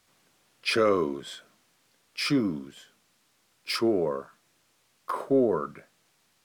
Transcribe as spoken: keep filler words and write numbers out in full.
chose, choose, chore, cord,